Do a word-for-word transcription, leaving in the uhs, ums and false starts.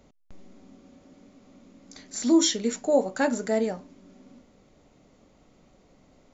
слушай левкова как загорел